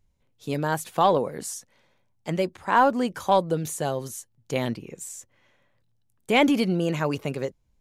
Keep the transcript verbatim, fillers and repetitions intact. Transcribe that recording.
He amassed followers, and they proudly called themselves dandies. Dandy didn't mean how we think of it